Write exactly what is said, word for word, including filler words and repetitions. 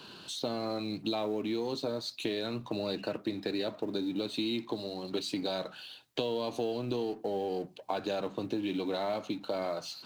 tan laboriosas, que eran como de carpintería, por decirlo así, como investigar todo a fondo o hallar fuentes bibliográficas,